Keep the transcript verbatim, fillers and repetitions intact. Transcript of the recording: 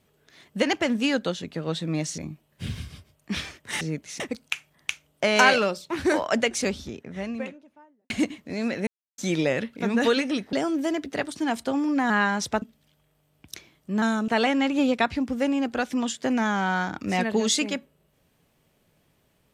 Δεν επενδύω τόσο κι εγώ σε μία συζήτηση. ε, Άλλος. Ο, εντάξει, όχι. Δεν είμαι, δεν είμαι, δεν είμαι killer. Είμαι πολύ γλυκή. Πλέον δεν επιτρέπω στον εαυτό μου να σπα... να ταλάει ενέργεια για κάποιον που δεν είναι πρόθυμος ούτε να με ακούσει και